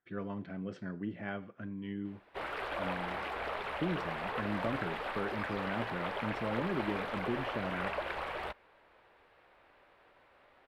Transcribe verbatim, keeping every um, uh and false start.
if you're a long-time listener, we have a new um, theme song and bumpers for intro and outro. And so I wanted to give a big shout out